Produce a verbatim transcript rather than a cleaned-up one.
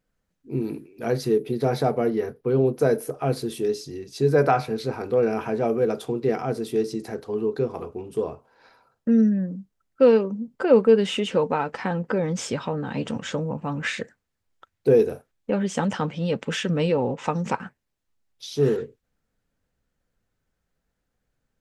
嗯，而且平常下班也不用再次二次学习。其实，在大城市，很多人还是要为了充电二次学习才投入更好的工作。嗯，各各有各的需求吧，看个人喜好哪一种生活方式。对的，要是想躺平，也不是没有方法。是